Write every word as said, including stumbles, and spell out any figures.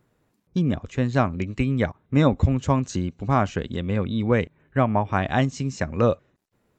一秒圈上零叮咬，没有空窗期，不怕水，也没有异味，让毛孩安心享乐。